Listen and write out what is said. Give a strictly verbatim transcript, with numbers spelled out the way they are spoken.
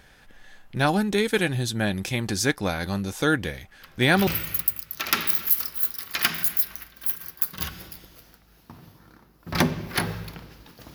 Now when David and his men came to Ziklag on the third day, the Amalek...